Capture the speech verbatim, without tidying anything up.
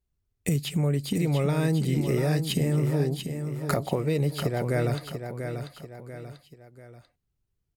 Ekimuli kiri mu langi eya kyenvu, kakobe ne kiragala.